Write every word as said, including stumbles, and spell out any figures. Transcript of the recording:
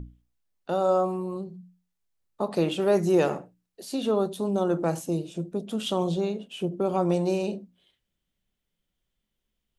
Euh, ok, je vais dire, si je retourne dans le passé, je peux tout changer, je peux ramener